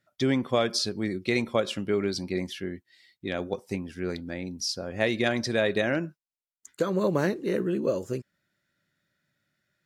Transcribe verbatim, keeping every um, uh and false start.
doing quotes, we're getting quotes from builders and getting through, you know, what things really mean. So how are you going today, Darren? Going well, mate. Yeah, really well. Thank you.